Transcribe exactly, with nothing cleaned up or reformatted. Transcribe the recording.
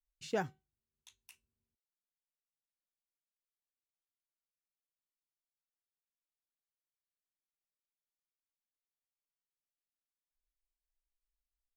sha.